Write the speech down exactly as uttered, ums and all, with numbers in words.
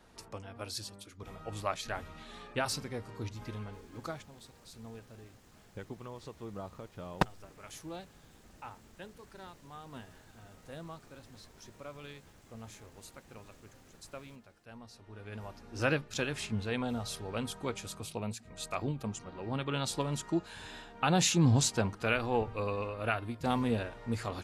v plné verzi, za což budeme obzvlášť rádi. Já se tak jako každý týden jmenuji Lukáš Novosad a se mnou je tady Jakub Novosad, tvůj brácha, čau. Nazdar brašule. A tentokrát máme téma, které jsme si připravili pro našeho hosta, kterého za chvíličku představím, tak téma se bude věnovat zade, především zejména Slovensku a československým vztahům, tam jsme dlouho nebyli na Slovensku. A naším hostem, kterého uh, rád vítám, je Michal